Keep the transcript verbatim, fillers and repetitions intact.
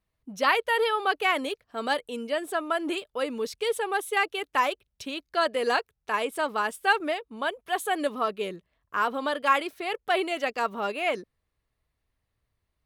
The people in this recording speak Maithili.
जाहि तरहेँ ओ मैकेनिक हमर इंजन सम्बन्धी ओहि मुश्किल समस्याकेँ ताकि ठीक कऽ देलक ताहिसँ वास्तवमे मन प्रसन्न भऽ गेल। आब हमर गाड़ी फेर पहिने जकाँ भऽ गेल।